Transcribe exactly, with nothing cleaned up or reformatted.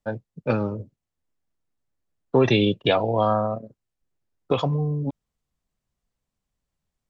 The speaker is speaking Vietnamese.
Ừ, tôi thì kiểu ờ, tôi không